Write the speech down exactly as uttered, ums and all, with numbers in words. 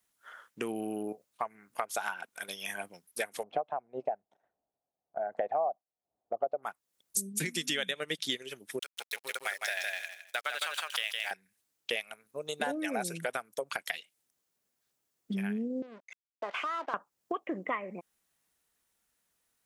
ดูความความสะอาดอะไรเงี้ยครับผมอย่างผมชอบทำนี่กันเอ่อไก่ทอดแล้วก็จะหมักซึ่งจริงๆวันนี้มันไม่กินไม่ใช่ผมพูดจะพูดทำไมแต่แล้วก็จะชอบชอบแกงกันแกงนู่นนี่นั่นอย่างล่าสุดก็ทำต้มข่าไก่ใช่แต่ถ้าแบบพูดถึงไก่เนี่ย